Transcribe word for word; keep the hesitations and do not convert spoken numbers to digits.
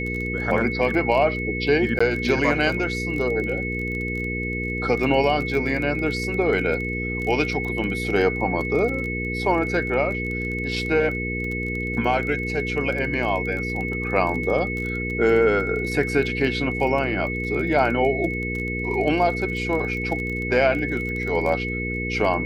Tabii tabii var. Şey, e, Gillian Anderson da öyle. Kadın olan Gillian Anderson da öyle. O da çok uzun bir süre yapamadı. Sonra tekrar işte Margaret Thatcher'la Emmy aldı en son The Crown'da. Ee, Sex Education'ı falan yaptı. Yani o, o onlar tabii şu, çok değerli gözüküyorlar şu an